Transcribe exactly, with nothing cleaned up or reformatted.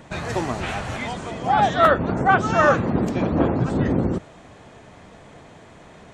Come on. Pressure! Pressure!